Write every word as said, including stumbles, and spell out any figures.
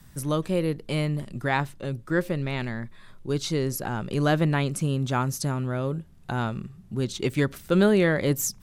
is located in Graf- uh, Griffin Manor, which is um, eleven nineteen Johnstown Road, um, which if you're familiar, it's